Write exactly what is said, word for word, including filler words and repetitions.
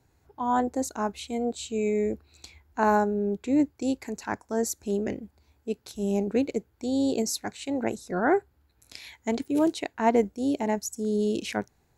on this option to um, do the contactless payment. You can read the instruction right here. And if you want to add the N F C short